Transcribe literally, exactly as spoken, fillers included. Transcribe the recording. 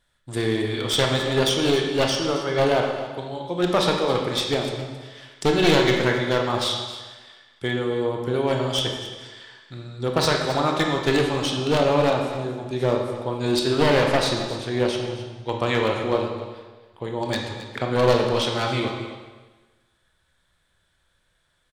de, o sea, me, me la, suele, la suelo regalar, como, como le pasa a todos los principiantes, ¿no? Tendría que practicar más, pero, pero bueno, no sé. Lo que pasa es que como no tengo teléfono celular ahora, es complicado. Con el celular era fácil conseguir a un compañero para jugar en cualquier momento. En cambio ahora lo puedo hacer con amigos.